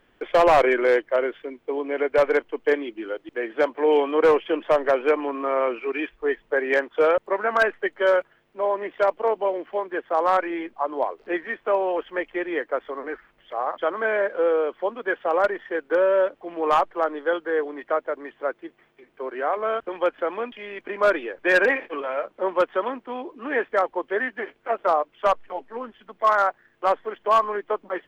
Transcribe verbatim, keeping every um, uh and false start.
salariile, care sunt unele de-a dreptul penibile. De exemplu, nu reușim să angajăm un jurist cu experiență. Problema este că nouă ni se aprobă un fond de salarii anual. Există o șmecherie, ca să o numesc așa, și anume fondul de salarii se dă cumulat la nivel de unitate administrativ-teritorială, învățământ și primărie. De regulă, învățământul nu este acoperit de asta șapte opt luni și după aia, la sfârșitul anului, tot mai